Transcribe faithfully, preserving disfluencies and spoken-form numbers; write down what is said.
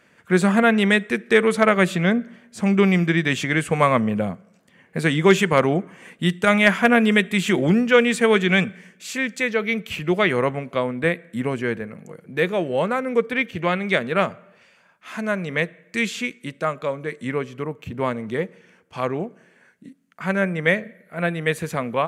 그래서 하나님의 뜻대로 살아가시는 성도님들이 되시기를 소망합니다. 그래서 이것이 바로 이 땅에 하나님의 뜻이 온전히 세워지는 실제적인 기도가 여러분 가운데 이루어져야 되는 거예요. 내가 원하는 것들을 기도하는 게 아니라 하나님의 뜻이 이 땅 가운데 이루어지도록 기도하는 게 바로 하나님의, 하나님의 세상과